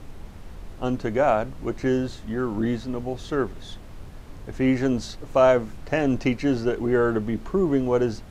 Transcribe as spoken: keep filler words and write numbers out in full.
unto God, which is your reasonable service. Ephesians five ten teaches that we are to be proving what is